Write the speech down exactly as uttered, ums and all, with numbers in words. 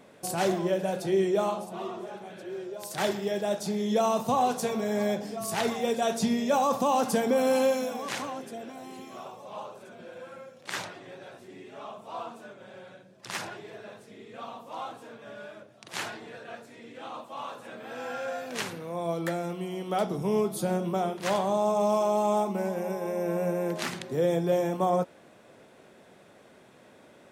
سيدتي يا سيدتي يا فاطمة سيدتي يا فاطمة عالمی مبهوت مقامت دل ما